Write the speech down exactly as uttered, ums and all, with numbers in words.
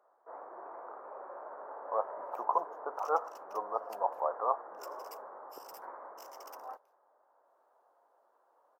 Was die Zukunft betrifft, wir müssen noch weiter.